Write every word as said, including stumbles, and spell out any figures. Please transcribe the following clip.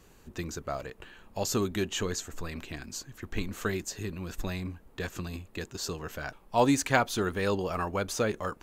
things about it. Also a good choice for flame cans. If you're painting freights hidden with flame, definitely get the Silver Fat. All these caps are available on our website, art